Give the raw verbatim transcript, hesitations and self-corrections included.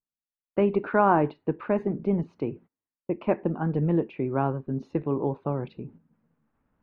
They decried the present dynasty that kept them under military rather than civil authority.